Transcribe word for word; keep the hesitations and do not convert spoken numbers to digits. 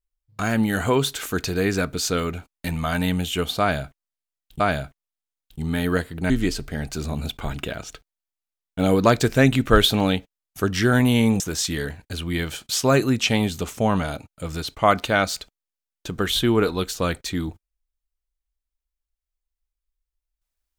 I am your host for today's episode, and my name is Josiah. Josiah. You may recognize previous appearances on this podcast. And I would like to thank you personally for journeying this year as we have slightly changed the format of this podcast to pursue what it looks like to